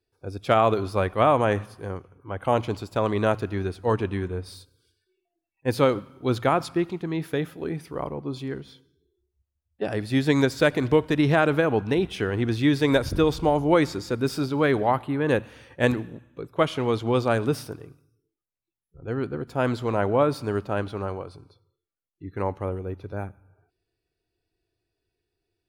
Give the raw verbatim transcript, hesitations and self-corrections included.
As a child, it was like, wow, my you know, my conscience is telling me not to do this or to do this. And so was God speaking to me faithfully throughout all those years? Yeah, he was using the second book that he had available, nature, and he was using that still small voice that said, this is the way, walk you in it. And the question was, was I listening? There were, there were times when I was, and there were times when I wasn't. You can all probably relate to that.